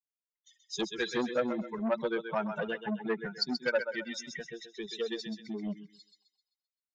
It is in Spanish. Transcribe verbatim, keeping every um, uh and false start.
Se presentan en formato de pantalla completa, sin características especiales incluidas.